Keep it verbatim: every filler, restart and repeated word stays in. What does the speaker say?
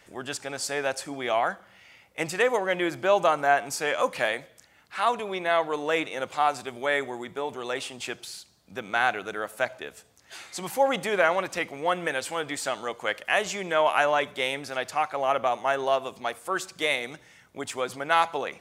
We're just going to say that's who we are. And today what we're going to do is build on that and say, okay, how do we now relate in a positive way where we build relationships that matter, that are effective? So before we do that, I want to take one minute. I just want to do something real quick. As you know, I like games, and I talk a lot about my love of my first game, which was Monopoly.